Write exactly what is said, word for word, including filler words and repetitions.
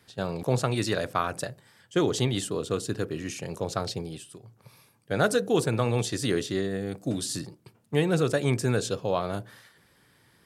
像工商业界来发展，所以我心理所的时候是特别去选工商心理所。对，那这个过程当中其实有一些故事，因为那时候在应征的时候啊，